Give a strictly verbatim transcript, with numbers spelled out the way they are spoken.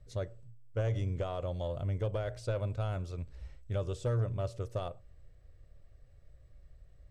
It's like begging God almost. I mean, go back seven times, and you know the servant must have thought,